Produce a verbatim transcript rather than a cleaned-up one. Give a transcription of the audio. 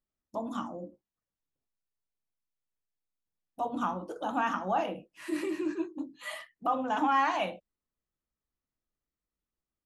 Bông hậu. Bông hậu tức là hoa hậu ấy. Bông là hoa ấy.